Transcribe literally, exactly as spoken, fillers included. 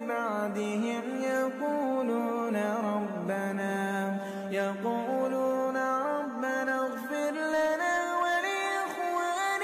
بعدهم يقولون ربنا يقولون ربنا اغفر لنا